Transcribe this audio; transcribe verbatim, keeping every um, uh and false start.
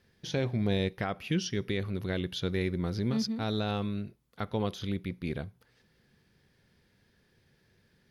Έχουμε κάποιους οι οποίοι έχουν βγάλει επεισόδια ήδη μαζί μας, mm-hmm. αλλά ακόμα τους λείπει η πείρα.